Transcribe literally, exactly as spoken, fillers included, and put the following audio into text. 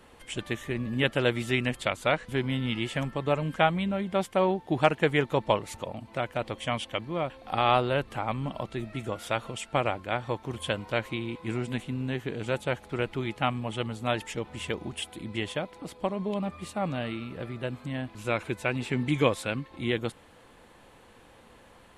przy tych nietelewizyjnych czasach. Wymienili się podarunkami, no i dostał Kucharkę Wielkopolską. Taka to książka była, ale tam o tych bigosach, o szparagach, o kurczętach i, i różnych innych rzeczach, które tu i tam możemy znaleźć przy opisie uczt i biesiad, to sporo było napisane i ewidentnie zachwycanie się bigosem i jego